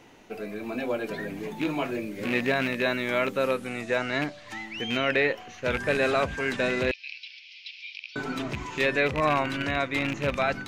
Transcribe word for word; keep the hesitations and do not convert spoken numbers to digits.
ಮನೆ ಬಾಡಿಗೆ ಕಟ್ಟದಂಗೆ ಜೀವನ ಮಾಡ್ದಂಗೆ. ನಿಜ ನಿಜ ನೀವು ಹೇಳ್ತಾ ಇರೋದು ನಿಜಾನೇ. ಇದು ನೋಡಿ ಸರ್ಕल ಎಲ್ಲ फुल डल है। ये देखो हमने अभी इनसे बात